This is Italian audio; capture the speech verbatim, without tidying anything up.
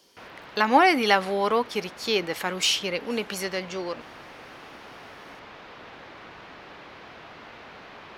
La mole di lavoro che richiede far uscire un episodio al giorno